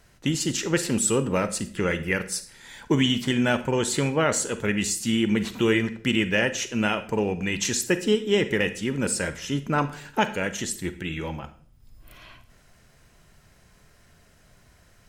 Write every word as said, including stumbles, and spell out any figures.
тысяча восемьсот двадцать килогерц. Убедительно просим вас провести мониторинг передач на пробной частоте и оперативно сообщить нам о качестве приема.